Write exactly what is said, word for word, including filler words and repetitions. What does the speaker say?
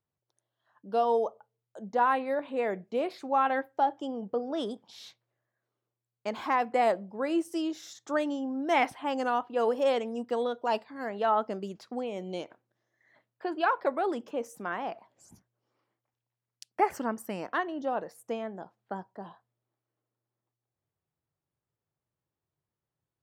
Go dye your hair dishwater fucking bleach and have that greasy, stringy mess hanging off your head, and you can look like her, and y'all can be twin them. Because y'all can really kiss my ass. That's what I'm saying. I need y'all to stand the fuck up.